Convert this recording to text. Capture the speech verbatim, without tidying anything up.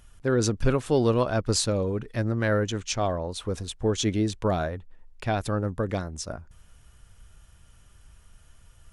There is a pitiful little episode in the marriage of Charles with his Portuguese bride, Catherine of Braganza.